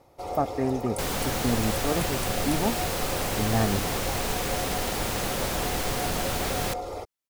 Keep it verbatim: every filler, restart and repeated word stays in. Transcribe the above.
papel de supervisor ejecutivo del anime.